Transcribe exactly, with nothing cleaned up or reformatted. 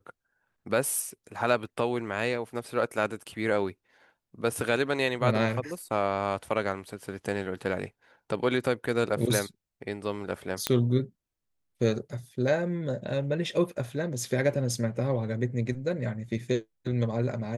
بس الحلقة بتطول معايا، وفي نفس الوقت العدد كبير قوي. بس غالبا يعني بعد انا ما عارف. اخلص هتفرج على المسلسل التاني اللي قلت لي عليه. طب قولي طيب كده الافلام، بص، ايه نظام الافلام؟ سول جود. في الافلام آه، ماليش قوي في افلام، بس في حاجات انا سمعتها وعجبتني جدا. يعني في فيلم معلق معايا